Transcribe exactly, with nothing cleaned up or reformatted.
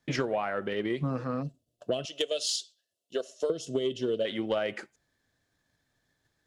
Wager wire, baby. Mm-hmm. Why don't you give us your first wager that you like?